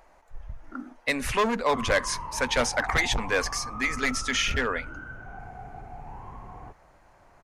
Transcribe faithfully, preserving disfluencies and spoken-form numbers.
In fluid objects, such as accretion disks, this leads to shearing.